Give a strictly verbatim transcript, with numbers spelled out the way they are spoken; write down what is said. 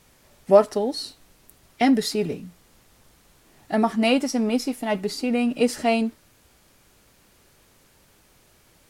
wortels en bezieling. Een magnetische missie vanuit bezieling is geen